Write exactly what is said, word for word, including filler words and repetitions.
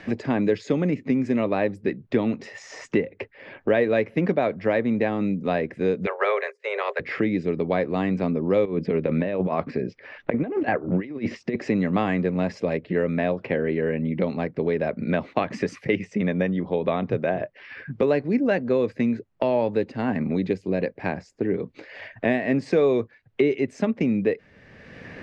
the time. There's so many things in our lives that don't stick, right? Like think about driving down like the, the road and seeing all the trees or the white lines on the roads or the mailboxes. Like none of that really sticks in your mind unless like you're a mail carrier and you don't like the way that mailbox is facing and then you hold on to that. But like we let go of things all the time. We just let it pass through. And, and so it, it's something that